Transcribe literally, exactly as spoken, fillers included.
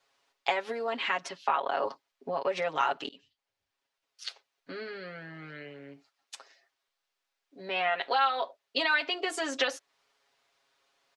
everyone had to follow, what would your law be? Mm. Man, well, you know, I think this is just